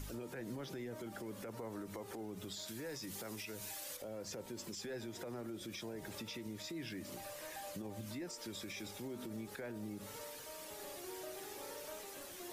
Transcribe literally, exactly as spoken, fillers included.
Но, Тань, можно я только вот добавлю по поводу связей? Там же, соответственно, связи устанавливаются у человека в течение всей жизни. Но в детстве существует уникальный